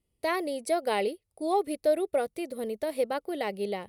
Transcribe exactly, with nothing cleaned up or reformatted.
ତା ନିଜ ଗାଳି କୂଅ ଭିତରୁ ପ୍ରତିଧ୍ଵନିତ ହେବାକୁ ଲାଗିଲା ।